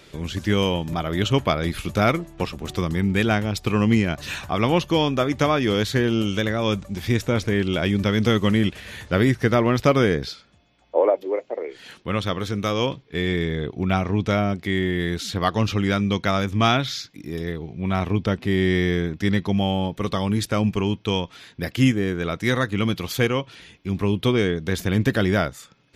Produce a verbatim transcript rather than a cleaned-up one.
Un sitio maravilloso para disfrutar, por supuesto, también de la gastronomía. Hablamos con David Taballo, es el delegado de fiestas del Ayuntamiento de Conil. David, ¿qué tal? Buenas tardes. Hola, muy buenas tardes. Bueno, se ha presentado eh, una ruta que se va consolidando cada vez más, eh, una ruta que tiene como protagonista un producto de aquí, de, de la tierra, kilómetro cero, y un producto de, de excelente calidad.